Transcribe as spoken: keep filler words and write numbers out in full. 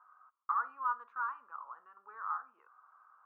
Are you on the triangle? And then where are you?